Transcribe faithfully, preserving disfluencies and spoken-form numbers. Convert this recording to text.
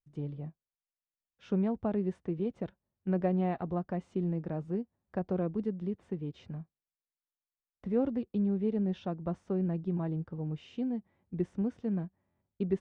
безделья. Шумел порывистый ветер, нагоняя облака сильной грозы, которая будет длиться вечно. Твердый и неуверенный шаг босой ноги маленького мужчины бессмысленно и без